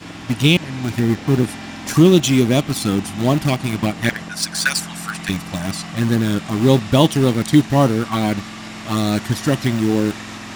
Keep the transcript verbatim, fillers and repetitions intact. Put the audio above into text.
began with a sort of trilogy of episodes, one talking about having a successful first aid class, and then a, a real belter of a two-parter on uh, constructing your